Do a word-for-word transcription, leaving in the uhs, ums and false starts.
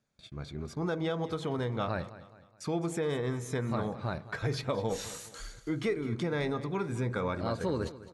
しましたけど、そんな宮本少年が、はい、総武線沿線の会社を受ける受けないのところで前回終わりましたけど、あ、そうです。